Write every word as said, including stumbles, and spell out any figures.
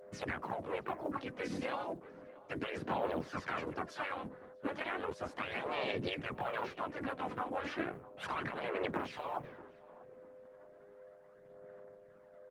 Все крупные покупки ты сделал? Ты преисполнился, скажем так, в своем материальном состоянии, и ты понял, что ты готов на больше? Сколько времени прошло?